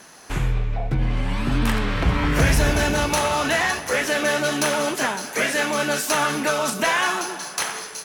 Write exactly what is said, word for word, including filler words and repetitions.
Praise him in the morning, praise him in the noontime, praise him when the sun goes down.